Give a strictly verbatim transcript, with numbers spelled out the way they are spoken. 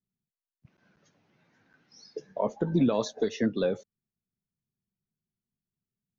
After the last patient left,